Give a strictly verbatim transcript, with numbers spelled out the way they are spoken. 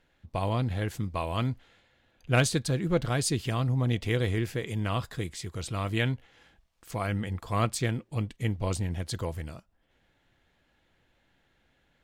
Bauern helfen Bauern leistet seit über dreißig Jahren humanitäre Hilfe in Nachkriegs-Jugoslawien, vor allem in Kroatien und in Bosnien-Herzegowina.